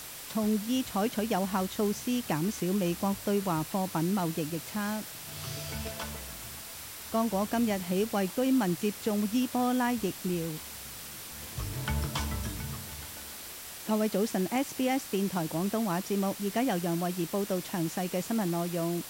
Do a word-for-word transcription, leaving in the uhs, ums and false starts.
同意採取有效措施減少美國對華貨品貿易逆差。剛果今日起為居民接種伊波拉疫苗。各位早晨 ，S B S 電台廣東話節目，而家由楊慧儀報道詳細嘅新聞內容。